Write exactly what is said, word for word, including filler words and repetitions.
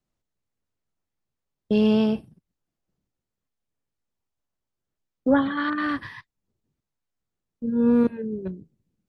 えー、うわー、うーん。